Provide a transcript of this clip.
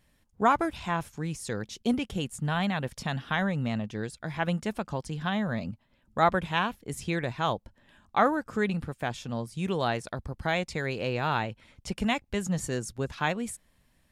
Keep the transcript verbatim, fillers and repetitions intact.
Robert Half research indicates nine out of ten hiring managers are having difficulty hiring. Robert Half is here to help. Our recruiting professionals utilize our proprietary A I to connect businesses with highly